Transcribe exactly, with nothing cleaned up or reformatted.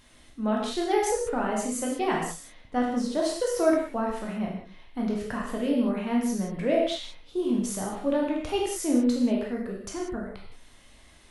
Much to their surprise, he said yes, that was just the sort of wife for him, and if Catherine were handsome and rich, he himself would undertake soon to make her good-tempered.